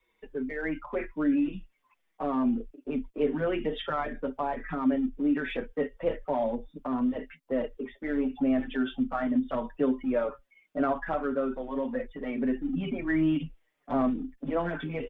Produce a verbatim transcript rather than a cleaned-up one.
It's a very quick read. Um, it, it really describes the five common leadership pit, pitfalls um, that, that experienced managers can find themselves guilty of. And I'll cover those a little bit today, but it's an easy read. Um, you don't have to be a